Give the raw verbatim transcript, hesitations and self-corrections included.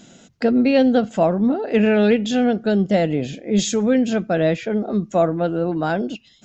Canvien de forma i realitzen encanteris, i sovint apareixen en forma d'humans